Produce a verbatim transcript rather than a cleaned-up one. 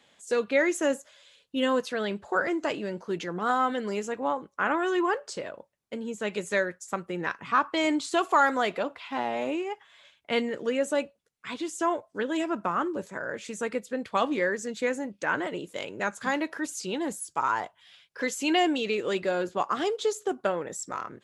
So Gary says, you know, it's really important that you include your mom. And Leah's like, well, I don't really want to. And he's like, is there something that happened? So far, I'm like, okay. And Leah's like, I just don't really have a bond with her. She's like, it's been twelve years and she hasn't done anything. That's kind of Christina's spot. Christina immediately goes, well, I'm just the bonus mom.